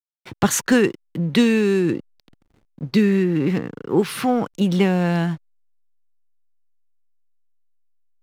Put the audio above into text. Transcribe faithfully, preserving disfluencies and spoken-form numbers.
Parce que de, de, au fond, il, euh,